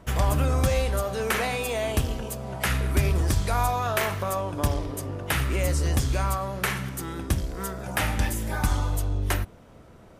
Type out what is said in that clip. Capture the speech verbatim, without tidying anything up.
All the rain, all the rain, the rain is gone, gone, gone. Yes, it's gone.